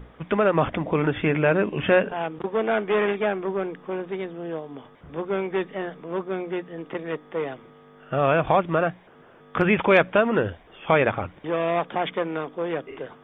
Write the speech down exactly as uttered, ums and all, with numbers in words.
Muhtemelen mahtum kılınış she'rlari o'sha bugun ham berilgan, bugun ko'rdingiz bu yo'qmi? Bugungi bugungi internetda ham. Ha, hozir mana qizingiz qo'yapti buni, shoira ham. Yo'q, Toshkentdan qo'yapti.